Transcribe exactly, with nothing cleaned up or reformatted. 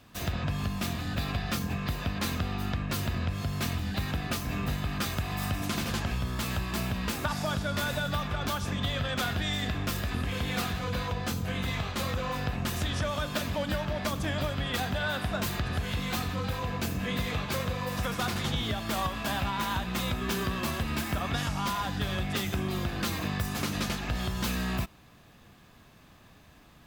Parfois je me demande comment je finirai ma vie. Finir en colo, finir en colo. Si j'aurais plein de pognon, mon dentier remis à neuf. Finir en colo, finir en colo. Je veux pas finir comme un rat d'égout, comme un rat de d'égout.